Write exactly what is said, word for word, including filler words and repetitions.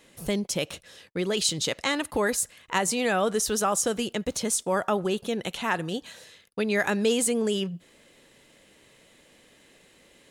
authentic relationship. And of course, as you know, this was also the impetus for Awaken Academy. When you're amazingly